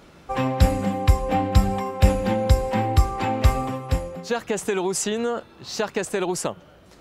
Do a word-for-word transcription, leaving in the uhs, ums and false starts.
Cher Castelroussine, cher Castelroussin,